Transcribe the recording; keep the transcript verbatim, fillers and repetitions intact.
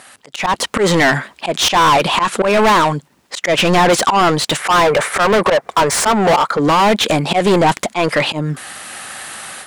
The trapped prisoner had shied halfway around, stretching out his arms to find a firmer grip on some rock large and heavy enough to anchor him.